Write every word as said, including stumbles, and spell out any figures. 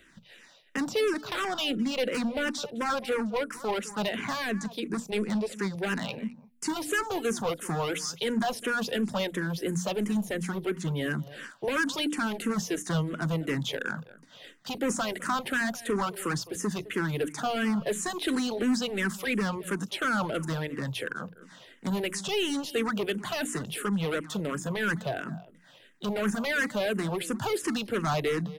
And two, the colony needed a much larger workforce than it had to keep this new industry running. To assemble this workforce, investors and planters in seventeenth century Virginia largely turned to a system of indenture. People signed contracts to work for a specific period of time, essentially losing their freedom for the term of their indenture. And in exchange, they were given passage from Europe to North America. In North America, they were supposed to be provided